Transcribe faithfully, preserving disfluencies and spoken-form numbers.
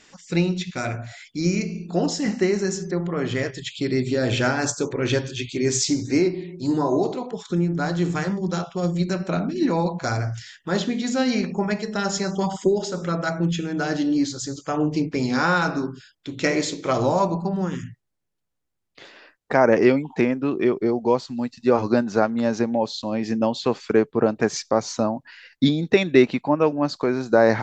à frente, cara. E com certeza esse teu projeto de querer viajar, esse teu projeto de querer se ver em uma outra oportunidade vai mudar a tua vida para melhor, cara. Mas me diz aí, como é que tá assim a tua força para dar continuidade nisso? Assim, tu tá muito empenhado, tu quer isso para logo? Como é? Cara, eu entendo, eu, eu gosto muito de organizar minhas emoções e não sofrer por antecipação e entender que quando algumas coisas dão